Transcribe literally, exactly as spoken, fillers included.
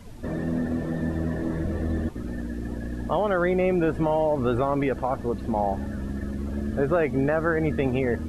I want to rename this mall the Zombie Apocalypse Mall. There's like never anything here.